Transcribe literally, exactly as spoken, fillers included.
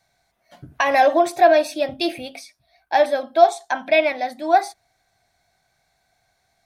En alguns treballs científics, els autors emprenen les dues